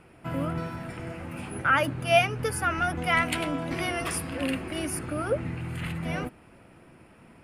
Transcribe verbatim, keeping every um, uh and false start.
I came to summer camp in Living Peace School.